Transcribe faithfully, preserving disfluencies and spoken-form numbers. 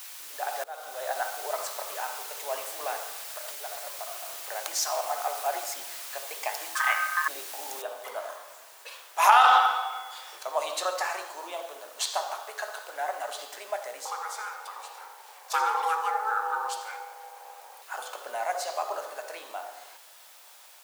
Tidak ada lagi, wahai anakku, orang seperti aku kecuali fulan. Pergilah ke tempat itu. Berarti Salman Al-Farisi ketika hijrah pilih guru yang benar. Paham? Kalau mau hijrah cari guru yang benar. Ustaz, tapi kan kebenaran harus diterima dari siapa? Jangan menyamakan Ustaz. Harus kebenaran siapapun harus kita terima.